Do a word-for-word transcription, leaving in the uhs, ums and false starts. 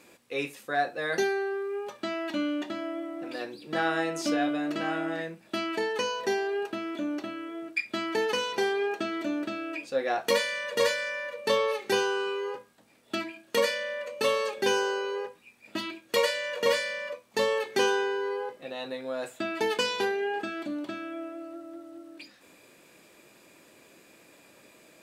eighth fret there, and then nine, seven, nine. So I got and ending with